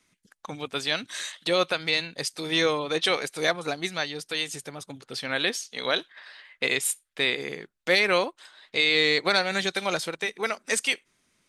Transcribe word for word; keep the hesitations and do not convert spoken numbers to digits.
computación. Yo también estudio, de hecho, estudiamos la misma, yo estoy en sistemas computacionales, igual. Este, pero, eh, bueno, al menos yo tengo la suerte. Bueno, es que